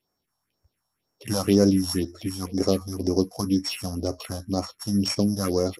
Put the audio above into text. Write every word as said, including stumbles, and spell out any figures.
Il a réalisé plusieurs gravures de reproduction d'après Martin Schongauer